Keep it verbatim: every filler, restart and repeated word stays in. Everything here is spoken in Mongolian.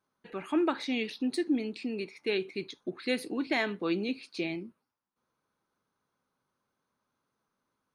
Бурхан багшийн ертөнцөд мэндэлнэ гэдэгтээ итгэж үхлээс үл айн буяныг хичээнэ.